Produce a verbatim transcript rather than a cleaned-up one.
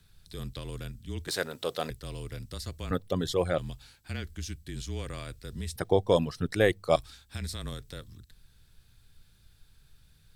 talouden, julkisen talouden tasapainottamisohjelma. Häneltä kysyttiin suoraan, että mistä kokoomus nyt leikkaa. Hän sanoi, että